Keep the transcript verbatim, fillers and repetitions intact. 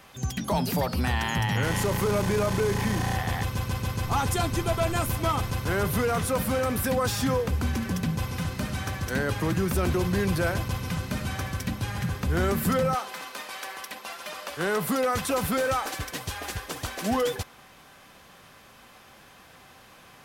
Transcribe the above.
Comfort man. En so fè la bila beki. Atan ki bebe Nasma. En fè la so fè la mse washo. En producer Dombinja. En fè la. En fè la so fè la. Ouais.